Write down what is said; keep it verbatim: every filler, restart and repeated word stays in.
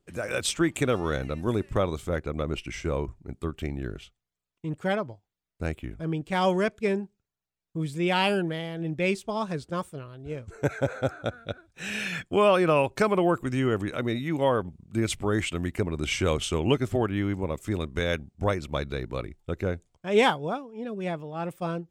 that, that streak can never end. I'm really proud of the fact I've not missed a show in thirteen years. Incredible. Thank you. I mean, Cal Ripken, who's the Iron Man in baseball, has nothing on you. Well, you know, coming to work with you every, I mean, you are the inspiration of me coming to the show. So looking forward to you even when I'm feeling bad. Brightens my day, buddy. Okay? Uh, yeah, well, you know, we have a lot of fun.